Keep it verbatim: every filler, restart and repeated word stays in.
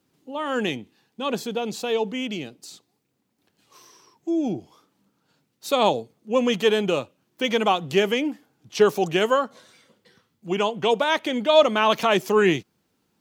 Learning. Notice it doesn't say obedience. Ooh. So, when we get into thinking about giving, cheerful giver, we don't go back and go to Malachi three.